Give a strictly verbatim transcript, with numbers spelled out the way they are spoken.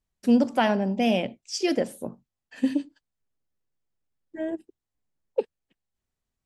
중독자였는데 치유됐어.